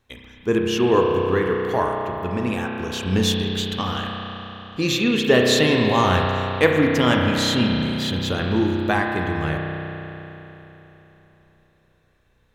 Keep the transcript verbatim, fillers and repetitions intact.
that absorbed the greater part of the Minneapolis Mystics' time. He's used that same line every time he's seen me since I moved back into my